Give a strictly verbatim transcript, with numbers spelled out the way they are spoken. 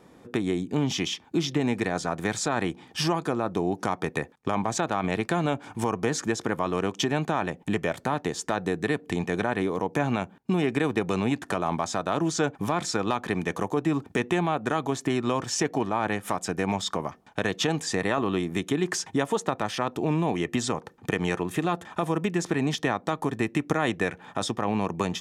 pe ei înșiși, își denegrează adversarii, joacă la două capete. La ambasada americană vorbesc despre valori occidentale, libertate, stat de drept, integrare europeană. Nu e greu de bănuit că la ambasada rusă varsă lacrimi de crocodil pe tema dragostei lor seculare față de Moscova. Recent, serialului Wikileaks i-a fost atașat un nou episod. Premierul Filat a vorbit despre niște atacuri de tip Raider asupra unor bănci